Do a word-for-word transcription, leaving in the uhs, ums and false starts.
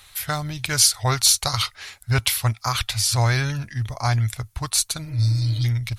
förmiges Holzdach wird von acht Säulen über einem verputzten